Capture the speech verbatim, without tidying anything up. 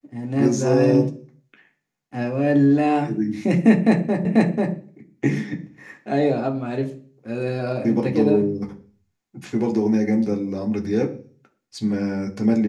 انا بالظبط. ازعل اولع. دي ايوه يا عم عارف. آه، في انت برضه كده. في برضه أغنية جامدة لعمرو دياب اسمها تملي